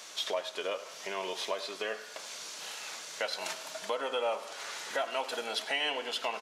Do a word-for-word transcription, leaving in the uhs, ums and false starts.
sliced it up, you know, little slices there. Got some butter that I've got melted in this pan. We're just gonna